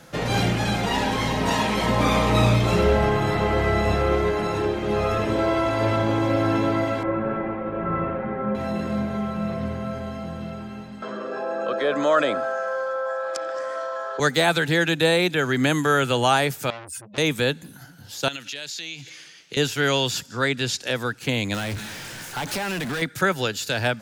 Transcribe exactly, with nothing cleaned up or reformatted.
Well, good morning. We're gathered here today to remember the life of David, son of Jesse, Israel's greatest ever king. And I, I count it a great privilege to have